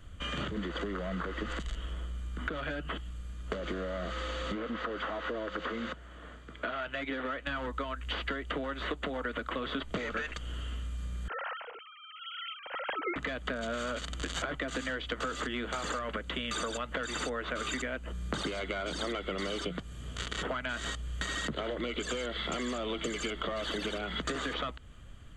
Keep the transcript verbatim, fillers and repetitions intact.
Windy three one, Victor. Go ahead. Roger, uh, you heading towards Hopper off the team? Uh, negative. Right now we're going straight towards the border, the closest border. I've got, uh, I've got the nearest divert for you, Hopper Albertine for one thirty-four. Is that what you got? Yeah, I got it. I'm not going to make it. Why not? I won't make it there. I'm uh, looking to get across and get out. Is there something?